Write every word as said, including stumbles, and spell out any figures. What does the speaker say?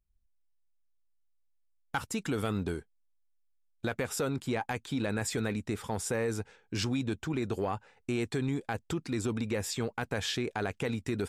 Article vingt-deux. La personne qui a acquis la nationalité française jouit de tous les droits et est tenue à toutes les obligations attachées à la qualité de